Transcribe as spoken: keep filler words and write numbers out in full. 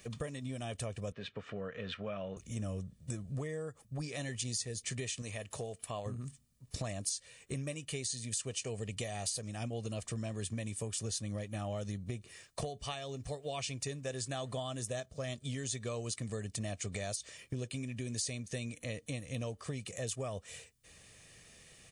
Brendan, you and I have talked about this before as well. You know, the, where We Energies has traditionally had coal-powered mm-hmm. plants. In many cases, you've switched over to gas. I mean, I'm old enough to remember, as many folks listening right now are, the big coal pile in Port Washington that is now gone, as that plant years ago was converted to natural gas. You're looking into doing the same thing in, in Oak Creek as well.